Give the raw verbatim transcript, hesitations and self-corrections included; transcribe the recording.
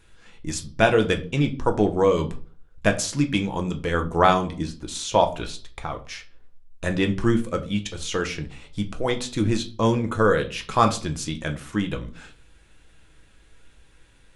is better than any purple robe, that sleeping on the bare ground is the softest couch. And in proof of each assertion, he points to his own courage, constancy, and freedom.